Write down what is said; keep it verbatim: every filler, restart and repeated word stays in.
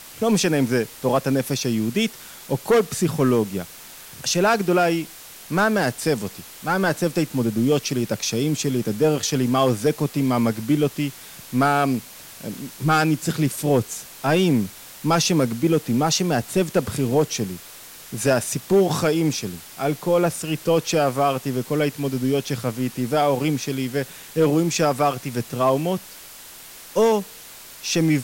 לא משנה אם זה תורת הנפש היהודית או כל פסיכולוגיה. השאלה הגדולה היא, מה מעצב אותי? מה מעצב את ההתמודדויות שלי, את הקשיים שלי, את הדרך שלי, מה עוזק אותי, מה מגביל אותי, מה, מה אני צריך לפרוץ? האם מה שמגביל אותי, מה שמעצב את הבחירות שלי, זה הסיפור חיים שלי, על כל הסריטות שעברתי וכל ההתמודדויות שחוויתי, וההורים שלי ואירועים שעברתי וטראומות, או שמבחינתי,